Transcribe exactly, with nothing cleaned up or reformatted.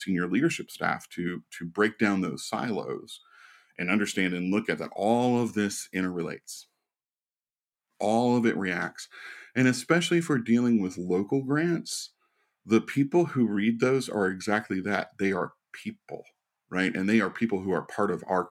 senior leadership staff to, to break down those silos and understand and look at that all of this interrelates. All of it reacts. And especially if we're dealing with local grants, the people who read those are exactly that. They are people, right? And they are people who are part of our